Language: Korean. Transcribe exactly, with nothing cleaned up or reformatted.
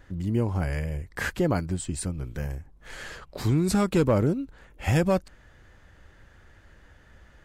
미명하에 크게 만들 수 있었는데 군사 개발은 해봤